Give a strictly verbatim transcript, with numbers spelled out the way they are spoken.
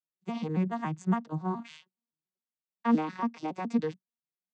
Der Himmel bereits matt orange. Alecha kletterte durch